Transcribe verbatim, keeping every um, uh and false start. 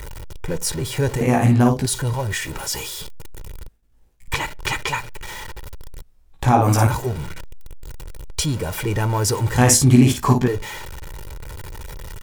Plötzlich hörte er ein lautes Geräusch über sich. Klack, klack, klack. Talon sah nach oben. Tigerfledermäuse umkreisten die Lichtkuppel.